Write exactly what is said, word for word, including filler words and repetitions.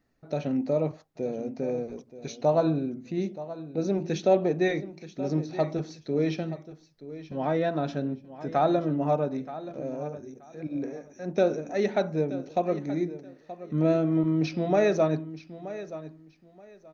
انت عشان تعرف ت- ت- تشتغل فيه، لازم تشتغل بايديك، لازم تتحط في سيتويشن معين عشان تتعلم المهارة دي. آه، ال- انت اي حد متخرج جديد ما م- مش مميز عن